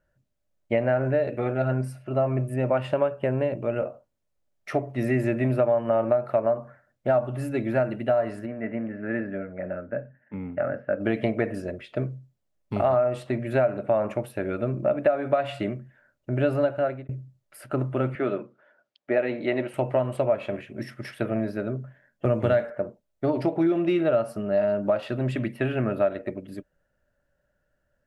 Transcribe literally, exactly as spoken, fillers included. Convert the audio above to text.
Genelde böyle hani sıfırdan bir diziye başlamak yerine böyle çok dizi izlediğim zamanlardan kalan, ya bu dizi de güzeldi bir daha izleyeyim dediğim dizileri izliyorum genelde. Hmm. Ya mesela Breaking Bad izlemiştim. Hı hı. Aa işte güzeldi falan, çok seviyordum. Ben bir daha bir başlayayım. Birazına kadar gidip sıkılıp bırakıyordum. Bir ara yeni bir Sopranos'a başlamışım. Üç buçuk sezon izledim. Sonra Hı. bıraktım. Yo, çok uyum değildir aslında yani. Başladığım işi bitiririm özellikle bu dizi